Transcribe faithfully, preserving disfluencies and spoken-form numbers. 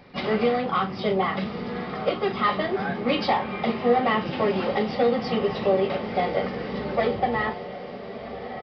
revealing oxygen mask. If this happens, reach up and pull a mask for you until the tube is fully extended. Place the mask